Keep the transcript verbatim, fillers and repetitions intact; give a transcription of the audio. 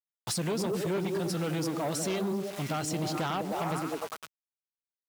auch so eine Lösung für, wie könnte so eine Lösung aussehen? Und da es sie nicht gab, haben wir sie